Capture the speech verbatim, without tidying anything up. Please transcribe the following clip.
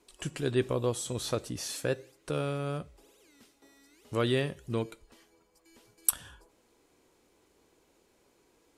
Toutes les dépendances sont satisfaites. Vous voyez, donc